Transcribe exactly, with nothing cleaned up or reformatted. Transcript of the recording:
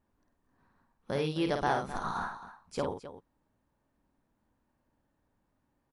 唯一的办法就……